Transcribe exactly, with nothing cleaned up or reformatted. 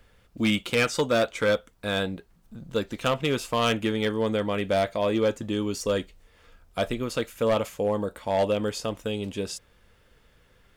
We canceled that trip, and like the company was fine giving everyone their money back. All you had to do was like, I think it was like fill out a form or call them or something and just